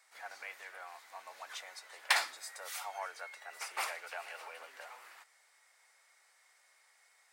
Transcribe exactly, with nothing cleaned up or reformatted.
kind of made there to, on the one chance that they got. Just uh, how hard is that to kind of see a guy go down the other way like that?